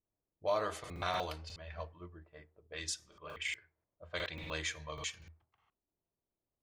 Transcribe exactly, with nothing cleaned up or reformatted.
Water from moulins may help lubricate the base of the glacier, affecting glacial motion.